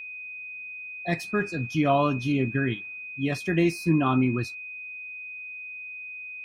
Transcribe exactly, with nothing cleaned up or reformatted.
Experts of geology agree: yesterday's tsunami was